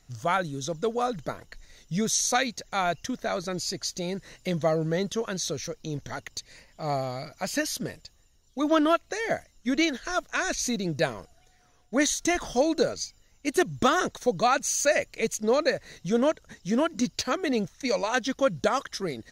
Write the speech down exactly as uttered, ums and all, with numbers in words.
values of the World Bank. You cite a two thousand sixteen environmental and social impact uh, assessment. We were not there. You didn't have us sitting down. We're stakeholders. It's a bank, for God's sake. It's not a, you're not, you're not determining theological doctrine